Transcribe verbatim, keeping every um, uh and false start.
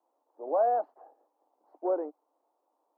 The last splitting